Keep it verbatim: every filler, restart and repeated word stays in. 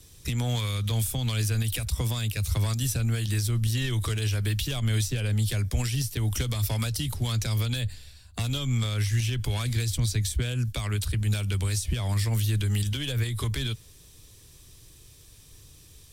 d'enfants dans les années quatre-vingts et quatre-vingt-dix à Noailles-les-Aubiers, au collège Abbé Pierre, mais aussi à l'Amicale Pongiste et au club informatique où intervenait un homme jugé pour agression sexuelle par le tribunal de Bressuire en janvier deux mille deux. Il avait écopé de